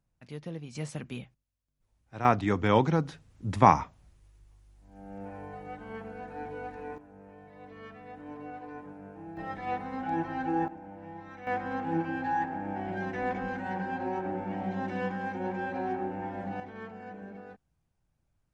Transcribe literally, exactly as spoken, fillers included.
Radio-televizija Srbije. Radio Beograd dva.